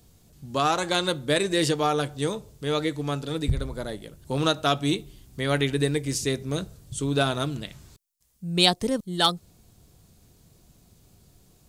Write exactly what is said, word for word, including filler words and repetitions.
බාර ගන්න බැරි දේශපාලඥයෝ මේ වගේ කුමන්ත්‍රණ දිගටම කරයි කියලා. කොහොමුණත් අපි මේවට ඉඩ දෙන්න කිසිසේත්ම සූදානම් නැහැ. මේ අතර ලං